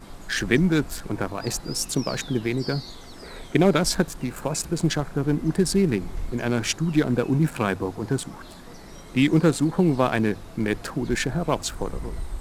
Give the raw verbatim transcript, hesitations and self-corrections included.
Schwindet und reißt es zum Beispiel weniger? Genau das hat die Forstwissenschaftlerin Ute Seeling in einer Studie an der Uni Freiburg untersucht. Die Untersuchung war eine methodische Herausforderung.